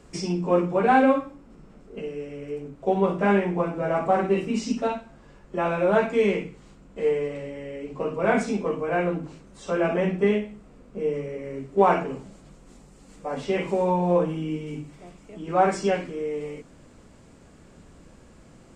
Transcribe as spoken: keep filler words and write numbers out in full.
Se incorporaron, eh, cómo están en cuanto a la parte física. La verdad que eh, incorporarse, incorporaron solamente eh, cuatro, Vallejo y, y Barcia, que